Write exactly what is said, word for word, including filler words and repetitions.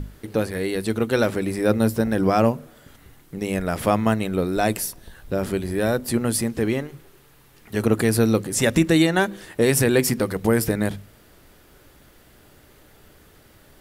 hacia ellas. Yo creo que la felicidad no está en el varo, ni en la fama, ni en los likes. La felicidad, si uno se siente bien, yo creo que eso es lo que, si a ti te llena, es el éxito que puedes tener.